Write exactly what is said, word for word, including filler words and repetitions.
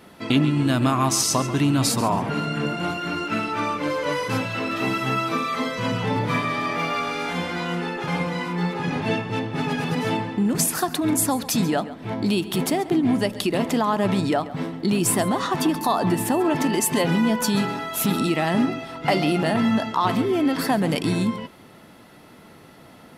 إن مع الصبر نصرا. نسخة صوتية لكتاب المذكرات العربية لسماحة قائد الثورة الإسلامية في إيران الإمام علي الخامنئي